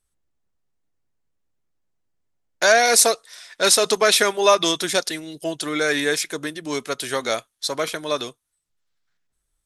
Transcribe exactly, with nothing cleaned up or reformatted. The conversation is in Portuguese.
É só, é só tu baixar o emulador, tu já tem um controle aí, aí fica bem de boa pra tu jogar. Só baixar o emulador.